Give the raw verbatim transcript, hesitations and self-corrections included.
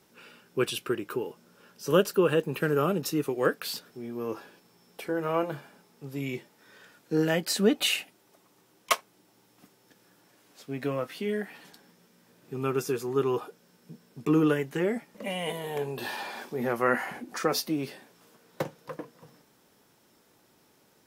which is pretty cool. So let's go ahead and turn it on and see if it works. We will turn on the light switch. So we go up here. You'll notice there's a little blue light there. And we have our trusty